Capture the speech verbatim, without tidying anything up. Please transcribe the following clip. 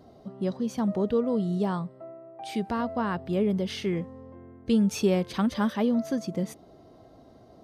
也会像伯多禄一样去八卦别人的事，并且常常还用自己的